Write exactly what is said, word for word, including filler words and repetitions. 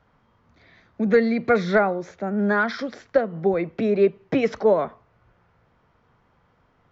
Удали, пожалуйста, нашу с тобой переписку.